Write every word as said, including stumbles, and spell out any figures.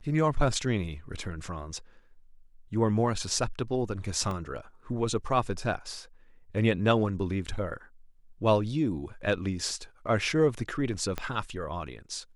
"Signor Pastrini," returned Franz, "you are more susceptible than Cassandra, who was a prophetess, and yet no one believed her, while you, at least, are sure of the credence of half your audience.